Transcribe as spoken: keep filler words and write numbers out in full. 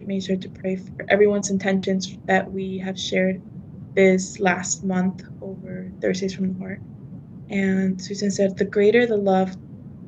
made sure to pray for everyone's intentions that we have shared this last month over Thursdays from the Heart. And Susan said, the greater the love